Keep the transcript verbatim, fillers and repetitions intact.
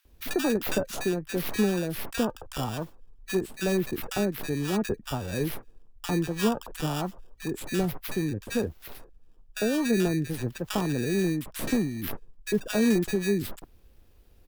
Several exceptions of the smaller stock dove, which lays its eggs in rabbit burrows, and the rock dove, which nests in the cliffs. All the members of the family need food, if only to reach